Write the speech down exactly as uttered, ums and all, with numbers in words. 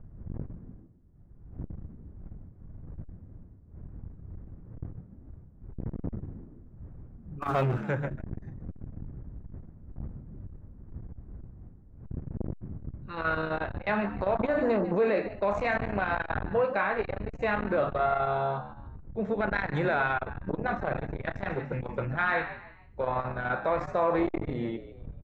Vâng. À, em có biết nhưng với lại có xem nhưng mà mỗi cái thì em mới xem được uh, Kung Fu Panda như là bốn năm phần thì em xem được phần một phần hai, còn uh, Toy Story thì